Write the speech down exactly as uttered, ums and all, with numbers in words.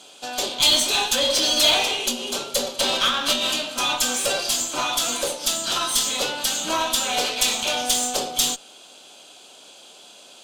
And it's not that you're late. I'm making progress, progress, constant, progress.